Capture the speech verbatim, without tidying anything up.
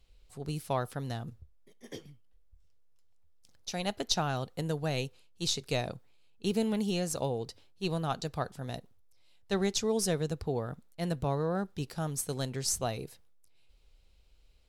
will be far from them. Train up a child in the way he should go. Even when he is old, he will not depart from it. The rich rules over the poor, and the borrower becomes the lender's slave.